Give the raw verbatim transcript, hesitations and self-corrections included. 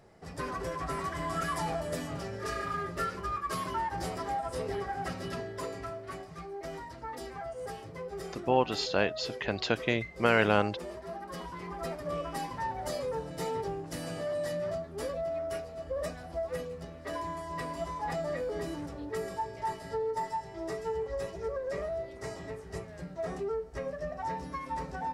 The border states of Kentucky, Maryland,